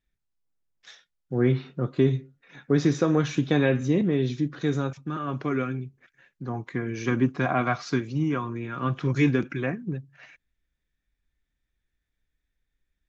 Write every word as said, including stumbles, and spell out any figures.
Oui, OK. Oui, c'est ça. Moi, je suis Canadien, mais je vis présentement en Pologne. Donc, euh, j'habite à Varsovie. On est entouré de plaines.